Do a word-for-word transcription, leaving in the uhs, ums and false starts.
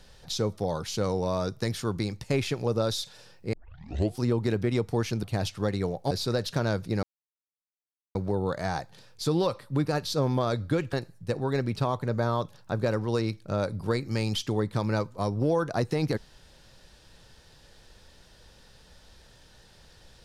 so far. So uh, thanks for being patient with us. And hopefully you'll get a video portion of the cast ready. So that's kind of, you know, where we're at. So look, we've got some uh, good content that we're going to be talking about. I've got a really uh, great main story coming up. Uh, Ward, I think that